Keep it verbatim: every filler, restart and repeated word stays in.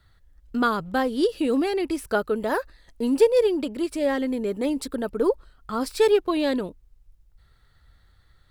మా అబ్బాయి హ్యుమానిటీస్ కాకుండా ఇంజనీరింగ్ డిగ్రీ చేయాలని నిర్ణయించుకున్నప్పుడు ఆశ్చర్యపోయాను.